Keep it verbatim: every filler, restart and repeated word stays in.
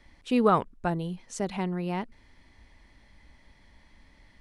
"She won't, Bunny," said Henriette.